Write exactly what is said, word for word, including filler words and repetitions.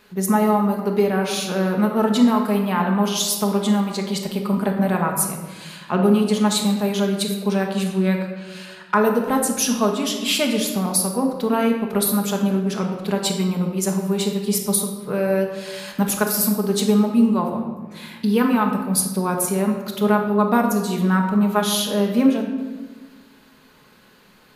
znajomych, dobierasz, no rodzinę okej, okay, nie, ale możesz z tą rodziną mieć jakieś takie konkretne relacje. Albo nie idziesz na święta, jeżeli cię wkurza jakiś wujek, ale do pracy przychodzisz i siedzisz z tą osobą, której po prostu na przykład nie lubisz, albo która ciebie nie lubi i zachowuje się w jakiś sposób, yy, na przykład w stosunku do ciebie mobbingowo. I ja miałam taką sytuację, która była bardzo dziwna, ponieważ yy, wiem, że